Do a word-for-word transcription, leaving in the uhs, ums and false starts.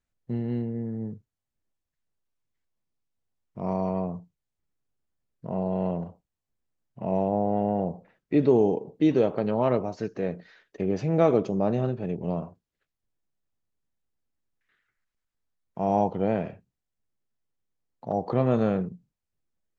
음, 아, 어, 어, B도, B도 약간 영화를 봤을 때 되게 생각을 좀 많이 하는 편이구나. 아, 그래. 어, 그러면은